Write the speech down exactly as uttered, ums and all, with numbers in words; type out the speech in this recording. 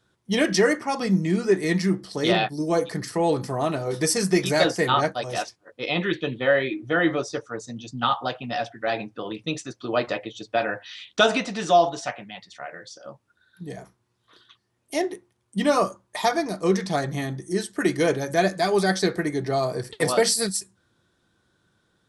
You know, Jerry probably knew that Andrew played yeah. blue-white control in Toronto. This is the exact he same deck like list. Esper. Andrew's been very, very vociferous in just not liking the Esper Dragons build. He thinks this blue-white deck is just better. Does get to dissolve the second Mantis Rider, so. Yeah. And, you know, having an Ojutai in hand is pretty good. That that was actually a pretty good draw, if, especially since